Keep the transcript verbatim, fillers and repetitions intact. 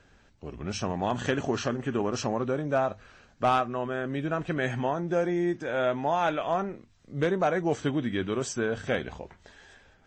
قربون شما. ما هم خیلی خوشحالیم که دوباره شما رو داریم در برنامه. میدونم که مهمان دارید. ما الان بریم برای گفتگو دیگه، درسته؟ خیلی خوب.